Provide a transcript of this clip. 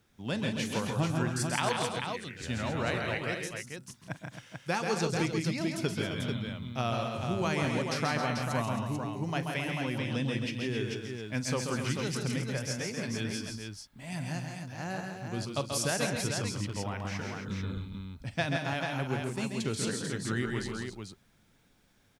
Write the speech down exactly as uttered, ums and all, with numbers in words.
lineage for hundreds, thousands, you know, right? Like it's, like it's, that was a big deal to them. Uh, who I am, what tribe I'm from, who, who my family lineage is. And so for Jesus to make that statement is, man, that, that was upsetting to some people, I'm sure. And I, I would think to a certain degree it was